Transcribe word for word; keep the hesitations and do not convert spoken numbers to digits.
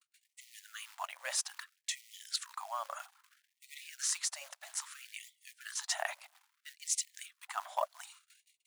The main body rested two meters from Coamo. You could hear the sixteenth Pennsylvania open its attack and instantly become hotly